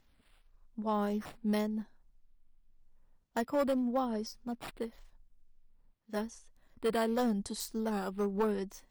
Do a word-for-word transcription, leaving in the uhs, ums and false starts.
Wise men. I call them wise, not stiff. Thus did I learn to slur over words